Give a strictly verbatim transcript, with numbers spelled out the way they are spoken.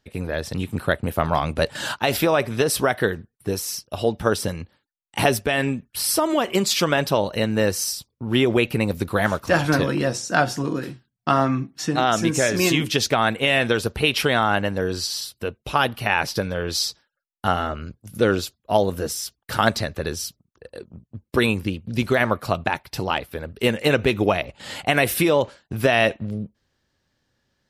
this, and you can correct me if I'm wrong, but I feel like this record, this Hold Person, has been somewhat instrumental in this reawakening of the Grammar Club. Definitely, too. Yes, absolutely. Um, since, um, since because and- you've just gone in, there's a Patreon, and there's the podcast, and there's um, there's all of this content that is bringing the the Grammar Club back to life in a in, in a big way. And I feel that